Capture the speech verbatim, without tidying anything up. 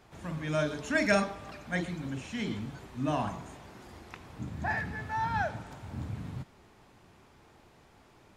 from below the trigger, making the machine live. Henry!